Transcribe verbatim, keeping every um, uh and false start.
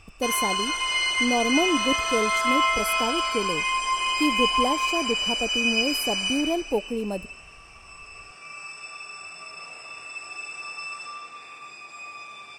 तर साली नॉर्मन गुटकेल्चने प्रस्तावित केले की व्हिप्लॅशच्या दुखापतीमुळे सबड्युरल पोकळीमध्ये